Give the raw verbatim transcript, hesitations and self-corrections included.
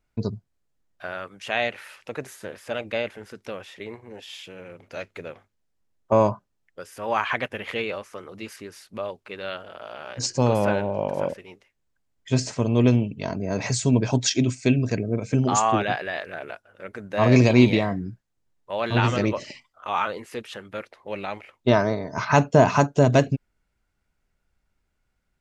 انت. آه مش عارف، اعتقد الس- السنة الجاية ألفين وستة وعشرين، مش آه، متأكد أوي. اه. بس هو حاجة تاريخية أصلا، أوديسيوس بقى وكده، آه، اسطى، القصة التسع سنين دي. كريستوفر نولان يعني انا بحسه ما بيحطش ايده في فيلم غير لما يبقى فيلم اه اسطوري. لا لا لا لا، الراجل ده راجل غريب جينيا. يعني. هو اللي راجل عمل غريب. بقى، هو عمل انسبشن برضه، هو اللي عمله. يعني حتى حتى باتمان